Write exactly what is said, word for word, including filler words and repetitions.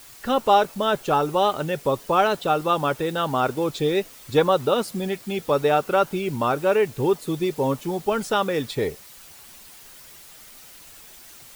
આખા પાર્કમાં ચાલવા અને પગપાળા ચાલવા માટેના માર્ગો છે, જેમાં દસ મિનિટની પદયાત્રાથી માર્ગારેટ ધોધ સુધી પહોંચવું પણ સામેલ છે.